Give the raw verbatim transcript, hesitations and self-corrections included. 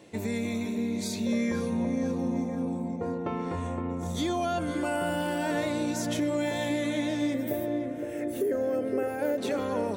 This you, you are my strength, you are my joy.